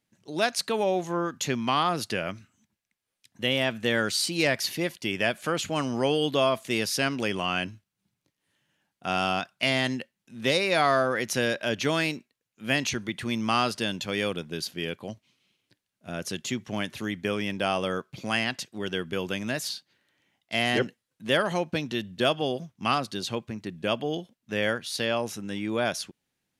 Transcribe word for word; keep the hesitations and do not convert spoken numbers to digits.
Let's go over to Mazda. They have their C X fifty. That first one rolled off the assembly line. Uh, and they are, it's a, a joint venture between Mazda and Toyota, this vehicle. Uh, it's a two point three billion dollars plant where they're building this. And yep. they're hoping to double, Mazda's hoping to double their sales in the U S